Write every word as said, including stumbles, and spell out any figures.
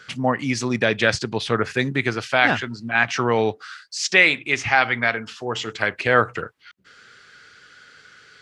more easily digestible sort of thing, because a faction's yeah. natural state is having that enforcer type character.